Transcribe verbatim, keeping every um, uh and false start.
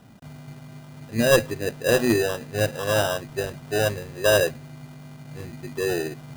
Imagine it, everyone, everyone, everyone, everyone, everyone, everyone,